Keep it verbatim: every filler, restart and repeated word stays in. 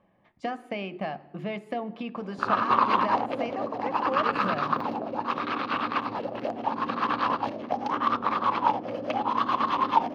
Já aceita. Versão Kiko do Chaves, ela aceita qualquer coisa.